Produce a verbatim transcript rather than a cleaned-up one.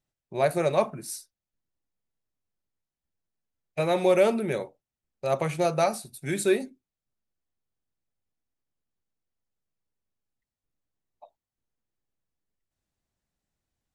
Lá em Florianópolis? Tá namorando, meu. Tá apaixonadaço. Tu viu isso aí?